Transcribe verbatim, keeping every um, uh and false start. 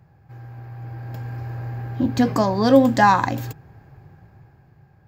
He took a little dive.